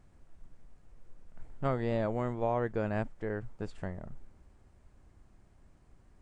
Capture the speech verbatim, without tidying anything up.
Oh yeah, we're in water gun after this trainer.